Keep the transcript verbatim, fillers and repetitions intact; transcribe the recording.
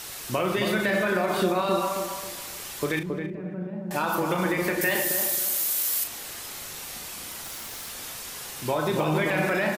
बरुदेश्वर temple Lord Shiva आप photo में देख सकते हैं, बहुत ही भव्य टेम्पल है।